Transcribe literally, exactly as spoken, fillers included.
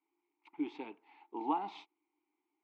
who said, lest